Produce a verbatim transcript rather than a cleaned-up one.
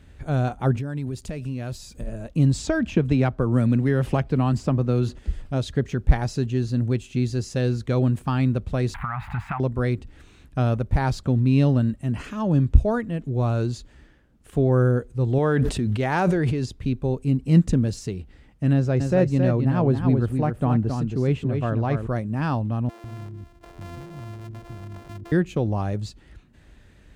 Uh, our journey was taking us uh, in search of the upper room, and we reflected on some of those uh, scripture passages in which Jesus says, go and find the place for us to celebrate uh, the Paschal meal, and, and how important it was for the Lord to gather his people in intimacy. And as I as said, I you said, know, you now, know, as, now we as we reflect on the situation, the situation of our of life our right now, not only spiritual lives,